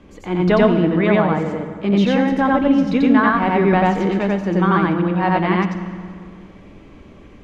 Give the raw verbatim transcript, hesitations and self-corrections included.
and don't even realize it. Insurance companies do not have your best interests in mind when you have an accident.